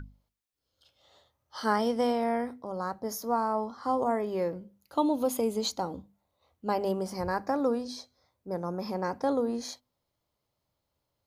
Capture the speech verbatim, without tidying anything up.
Hi there! Olá pessoal! How are you? Como vocês estão? My name is Renata Luz. Meu nome é Renata Luz.